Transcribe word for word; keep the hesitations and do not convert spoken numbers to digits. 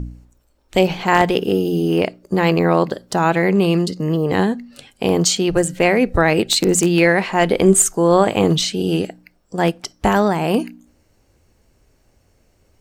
They had a nine-year-old daughter named Nina, and she was very bright. She was a year ahead in school, and she liked ballet.